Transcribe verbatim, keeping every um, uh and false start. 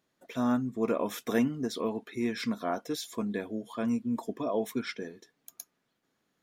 Der Plan wurde auf Drängen des Europäischen Rates von der hochrangigen Gruppe aufgestellt.